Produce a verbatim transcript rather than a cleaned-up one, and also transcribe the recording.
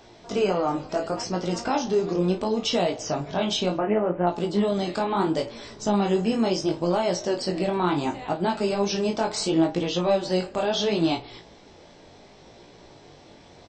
Смотрела, так как смотреть каждую игру не получается. Раньше я болела за определенные команды. Самая любимая из них была и остается Германия. Однако я уже не так сильно переживаю за их поражение.